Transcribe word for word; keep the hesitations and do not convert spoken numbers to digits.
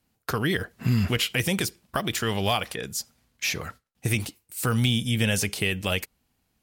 career, hmm. which I think is probably true of a lot of kids. Sure. I think for me, even as a kid, like